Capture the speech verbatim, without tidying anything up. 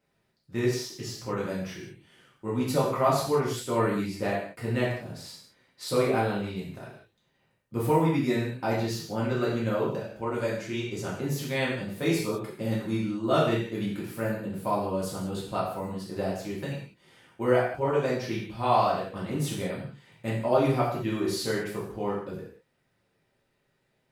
This is Port of Entry, where we tell cross-border stories that connect us. Soy Alan Lilienthal. Before we begin, I just wanted to let you know that Port of Entry is on Instagram and Facebook, and we'd love it if you could friend and follow us on those platforms if that's your thing. We're at Port of Entry Pod on Instagram, and all you have to do is search for Port of